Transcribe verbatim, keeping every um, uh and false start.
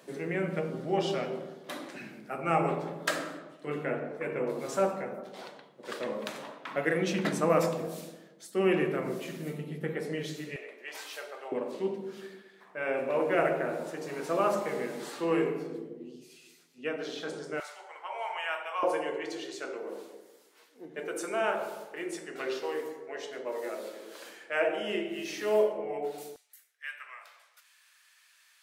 Например, у Боша одна вот только эта вот насадка, вот эта вот, ограничитель салазки, стоили там чуть ли не каких-то космических денег, двести с чем-то долларов. Тут э, болгарка с этими салазками стоит, я даже сейчас не знаю сколько, но, по-моему, я отдавал за нее двести шестьдесят долларов. Это цена, в принципе, большой, мощной болгарки. Э, и еще у